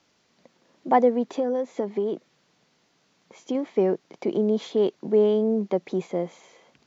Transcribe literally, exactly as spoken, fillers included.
but the retailers surveyed still failed to initiate weighing the pieces